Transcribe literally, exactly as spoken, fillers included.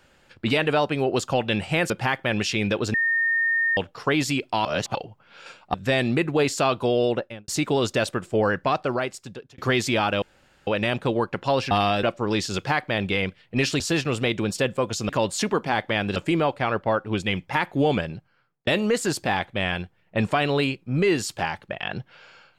began developing what was called an enhanced Pac-Man machine that was an called Crazy Otto. Uh, then Midway saw gold, and the sequel is desperate for it, bought the rights to, to Crazy Otto, and Namco worked to polish it uh, up for release as a Pac-Man game. Initially, a decision was made to instead focus on the called Super Pac-Man, the female counterpart who was named Pac-Woman, then Missus Pac-Man, and finally Miz Pac-Man.